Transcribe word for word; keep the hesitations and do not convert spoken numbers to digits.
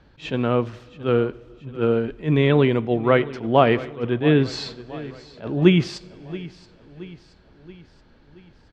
of the, the inalienable right to life, but it is at least